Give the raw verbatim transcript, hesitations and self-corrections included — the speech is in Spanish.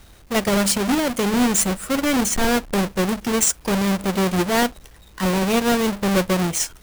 La caballería ateniense fue organizada por Pericles con anterioridad a la guerra del Peloponeso.